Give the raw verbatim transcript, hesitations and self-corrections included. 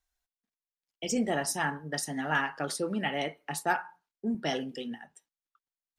És interessant d'assenyalar que el seu minaret està un pèl inclinat.